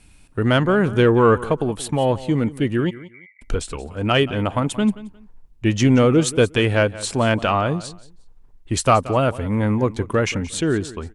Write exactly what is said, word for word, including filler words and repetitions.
Remember, there were a couple of small human figurines, a pistol, a knight and a huntsman? Did you notice that they had slant eyes? He stopped laughing and looked at Gresham seriously.